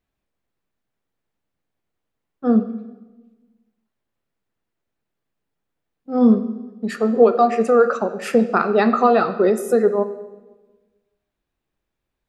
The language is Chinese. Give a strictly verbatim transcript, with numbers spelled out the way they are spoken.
嗯。嗯，你说我当时就是考的税法，连考两回四十多